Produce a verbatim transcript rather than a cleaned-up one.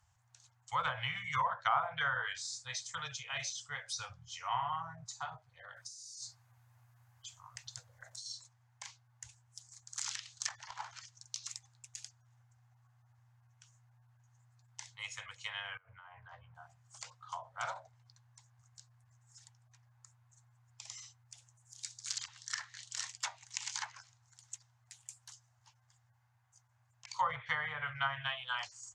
For the New York Islanders, nice trilogy ice scripts of John Tavares. John Tavares. Nathan McKinnon of nine ninety-nine for Colorado. Corey Perry out of nine ninety-nine